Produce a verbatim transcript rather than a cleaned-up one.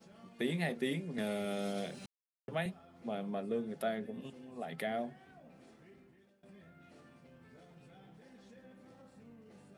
Tiếng, hai tiếng, ờ, mấy mà mà lương người ta cũng lại cao.